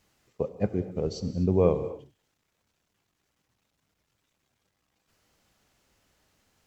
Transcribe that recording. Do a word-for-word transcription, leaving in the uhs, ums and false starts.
for every person in the world.